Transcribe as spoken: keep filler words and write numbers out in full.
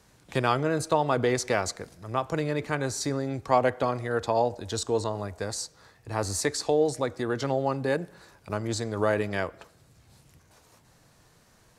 Okay, now I'm going to install my base gasket. I'm not putting any kind of sealing product on here at all. It just goes on like this. It has the six holes like the original one did, and I'm using the writing out.